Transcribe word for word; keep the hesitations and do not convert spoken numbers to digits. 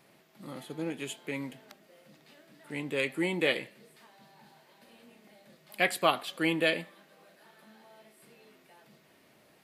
Oh, so then it just binged Green Day, Green Day. Xbox, Green Day.